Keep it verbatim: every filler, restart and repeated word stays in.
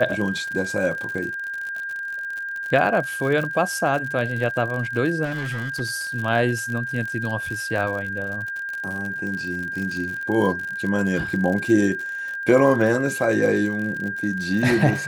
É. juntos dessa época aí? Cara, foi ano passado, então a gente já tava uns dois anos juntos, mas não tinha tido um oficial ainda, não. Ah, entendi, entendi. Pô, que maneiro, que bom que pelo menos saía aí um, um pedido,